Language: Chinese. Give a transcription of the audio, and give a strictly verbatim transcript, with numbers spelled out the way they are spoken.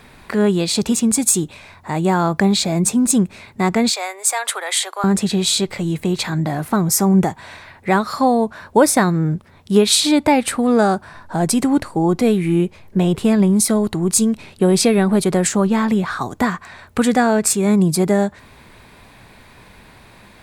歌也是提醒自己呃，要跟神亲近，那跟神相处的时光其实是可以非常的放松的。然后我想也是带出了呃基督徒对于每天灵修读经，有一些人会觉得说压力好大，不知道启恩你觉得